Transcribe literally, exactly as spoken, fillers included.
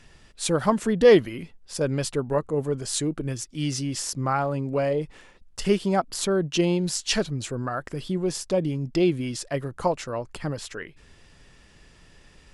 "Sir Humphrey Davy," said Mister Brooke over the soup in his easy, smiling way, taking up Sir James Chetham's remark that he was studying Davy's agricultural chemistry.